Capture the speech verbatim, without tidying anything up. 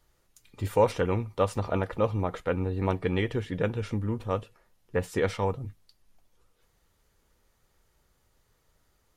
Die Vorstellung, dass nach einer Knochenmarkspende jemand genetisch identischen Blut hat, lässt sie erschaudern.